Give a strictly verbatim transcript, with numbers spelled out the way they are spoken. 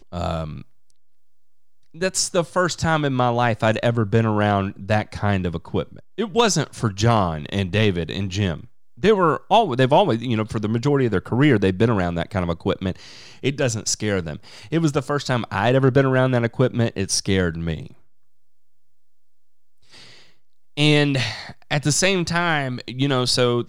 Um, that's the first time in my life I'd ever been around that kind of equipment. It wasn't for John and David and Jim. They were all, they've always, you know, for the majority of their career, they've been around that kind of equipment. It doesn't scare them. It was the first time I'd ever been around that equipment. It scared me. And at the same time, you know, so